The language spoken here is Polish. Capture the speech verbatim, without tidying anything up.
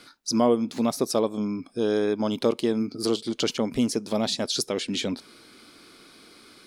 z małym dwunastocalowym monitorkiem z rozdzielczością pięćset dwanaście na trzysta osiemdziesiąt.